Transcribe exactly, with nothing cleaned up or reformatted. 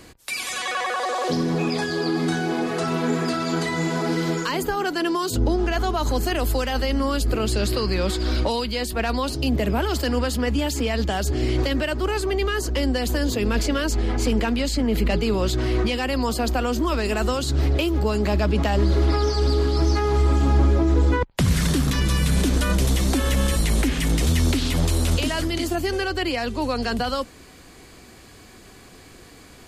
A esta hora tenemos un grado bajo cero fuera de nuestros estudios. Hoy esperamos intervalos de nubes medias y altas, temperaturas mínimas en descenso y máximas sin cambios significativos. Llegaremos hasta los nueve grados en Cuenca capital. Y la Administración de Lotería El Cuco Encantado